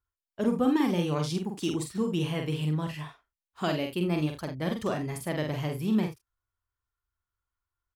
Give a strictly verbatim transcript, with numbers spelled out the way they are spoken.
ربما لا يعجبك أسلوبي هذه المرة، ولكنني قدرت أن سبب هزيمتي